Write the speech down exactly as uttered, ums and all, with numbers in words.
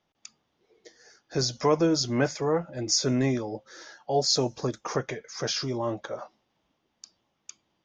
His brothers Mithra and Sunil also played cricket for Sri Lanka.